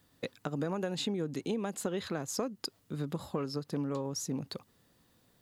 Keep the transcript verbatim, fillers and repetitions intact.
הרבה מאוד אנשים יודעים מה צריך לעשות, ובכל זאת הם לא עושים אותו.